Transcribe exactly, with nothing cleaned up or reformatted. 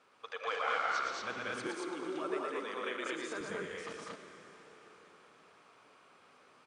No te muevas. La transmisión continúa dentro de breves instantes.